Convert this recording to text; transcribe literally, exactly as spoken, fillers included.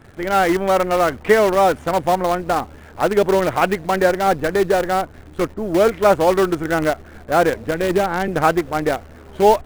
பார்த்தீங்கன்னா இவன் வேறு நல்லா கேஎல் ராகுல் செம ஃபார்மில் வந்துட்டான். அதுக்கப்புறம் உங்களுக்கு ஹார்திக் பாண்டியா இருக்கான், ஜடேஜா இருக்கான். So two world class all-rounders இருக்காங்க. யார்? ஜடேஜா அண்ட் ஹார்திக் பாண்டியா. ஸோ